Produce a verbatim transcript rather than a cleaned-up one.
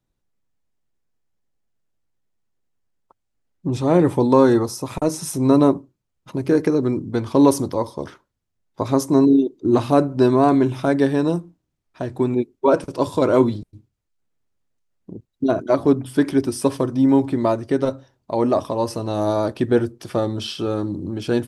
مش عارف والله، بس حاسس ان انا احنا كده كده بن... بنخلص متأخر. فحاسس ان انا لحد ما اعمل حاجة هنا هيكون الوقت اتأخر قوي. لا، اخد فكرة السفر دي ممكن بعد كده اقول لا خلاص انا كبرت، فمش مش هينفع